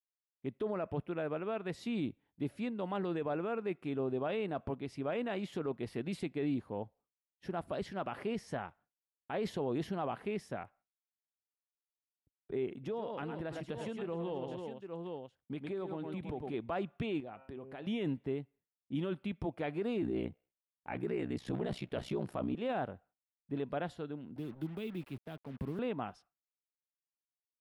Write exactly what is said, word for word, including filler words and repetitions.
¿Que tomo la postura de Valverde? Sí, defiendo más lo de Valverde que lo de Baena, porque si Baena hizo lo que se dice que dijo, es una, es una bajeza. A eso voy, es una bajeza. Eh, yo, yo, ante la situación, situación de los dos, de los dos me, me quedo, quedo con el tipo, tipo que va y pega, pero caliente, y no el tipo que agrede, agrede sobre una situación familiar del embarazo de un, de, de un baby que está con problemas.